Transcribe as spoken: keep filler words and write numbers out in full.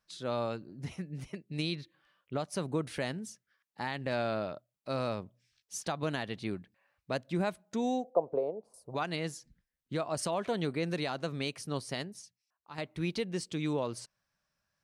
uh, they need lots of good friends and uh, a stubborn attitude. But you have two complaints. One is your assault on Yogendra Yadav makes no sense. I had tweeted this to you also.